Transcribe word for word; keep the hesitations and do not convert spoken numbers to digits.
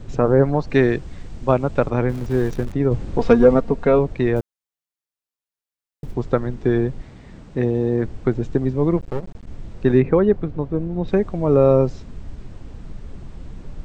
sabemos que van a tardar en ese sentido. O sea, ya me ha tocado que justamente eh, pues de este mismo grupo, que le dije, oye, pues nos vemos, no sé, como a las